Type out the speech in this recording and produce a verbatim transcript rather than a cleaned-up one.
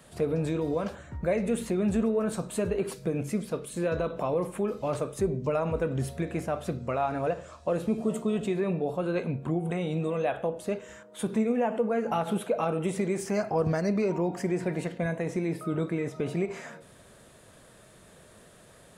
Seven zero one. Guys जो seven zero one है सबसे ज़्यादा एक्सपेंसिव, सबसे ज़्यादा पावरफुल और सबसे बड़ा मतलब डिस्प्ले के हिसाब से बड़ा आने वाला है, और इसमें कुछ कुछ चीज़ें बहुत ज़्यादा इंप्रूव्ड हैं इन दोनों लैपटॉप से। सो तीनों लैपटॉप गाइज आसूस के आर ओ जी सीरीज़ से है, और मैंने भी रोग सीरीज़ का टी शर्ट पहना था इसीलिए इस वीडियो के लिए स्पेशली।